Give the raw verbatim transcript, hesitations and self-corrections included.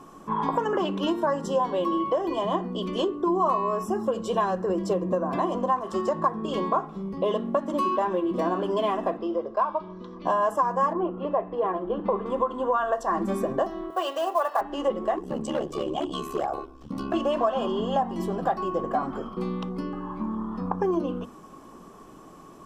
അപ്പോൾ നമ്മുടെ ഇഡ്ഡലി ഫ്രൈ ചെയ്യാൻ വേണ്ടിയിട്ട് ഞാൻ ഇഡ്ഡലി ടു അവേഴ്സ് ഫ്രിഡ്ജിനകത്ത് വെച്ചെടുത്തതാണ്. എന്തിനാന്ന് വെച്ച് കഴിഞ്ഞാൽ കട്ട് ചെയ്യുമ്പോൾ എളുപ്പത്തിന് കിട്ടാൻ വേണ്ടിയിട്ടാണ്. നമ്മൾ ഇങ്ങനെയാണ് കട്ട് ചെയ്തെടുക്കുക. അപ്പം സാധാരണ ഇഡ്ഡലി കട്ട് ചെയ്യുകയാണെങ്കിൽ പൊടിഞ്ഞു പൊടിഞ്ഞു പോകാനുള്ള ചാൻസസ് ഉണ്ട്. അപ്പോൾ ഇതേപോലെ കട്ട് ചെയ്തെടുക്കാൻ ഫ്രിഡ്ജിൽ വെച്ച് കഴിഞ്ഞാൽ ഈസി ആവും. അപ്പോൾ ഇതേപോലെ എല്ലാ പീസും ഒന്ന് കട്ട് ചെയ്തെടുക്കാം നമുക്ക്. അപ്പം ഞാൻ